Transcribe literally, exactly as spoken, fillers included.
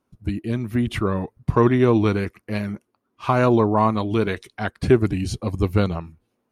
the in vitro proteolytic and hyaluronylytic activities of the venom.